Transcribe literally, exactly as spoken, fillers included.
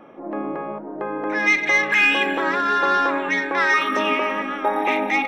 Let the rainbow remind you that